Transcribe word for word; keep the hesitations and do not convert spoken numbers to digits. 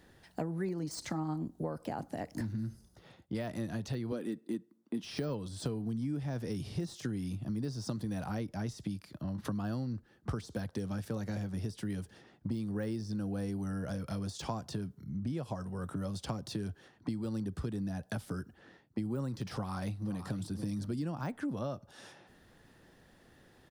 a really strong work ethic. Mm-hmm. Yeah, and I tell you what, it it it shows. So when you have a history, I mean, this is something that I, I speak um, from my own perspective. I feel like I have a history of being raised in a way where I, I was taught to be a hard worker. I was taught to be willing to put in that effort, be willing to try when it comes to things. But, you know, I grew up